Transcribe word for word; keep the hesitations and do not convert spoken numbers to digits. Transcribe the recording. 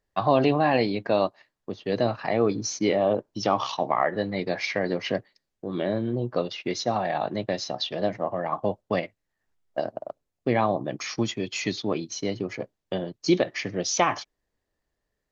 然后另外的一个，我觉得还有一些比较好玩儿的那个事儿，就是我们那个学校呀，那个小学的时候，然后会，呃，会让我们出去去做一些，就是，呃，基本是是夏天。